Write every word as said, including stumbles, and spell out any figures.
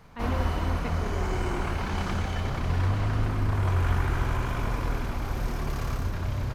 I know perfectly.